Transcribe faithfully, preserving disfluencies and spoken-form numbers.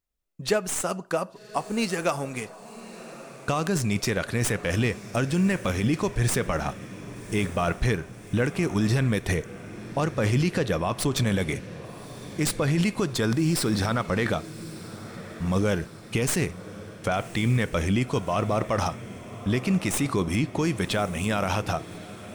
जब सब कप अपनी जगह होंगे। कागज नीचे रखने से पहले अर्जुन ने पहेली को फिर से पढ़ा। एक बार फिर लड़के उलझन में थे और पहेली का जवाब सोचने लगे। इस पहेली को जल्दी ही सुलझाना पड़ेगा, मगर कैसे? फैब टीम ने पहेली को बार बार पढ़ा, लेकिन किसी को भी कोई विचार नहीं आ रहा था।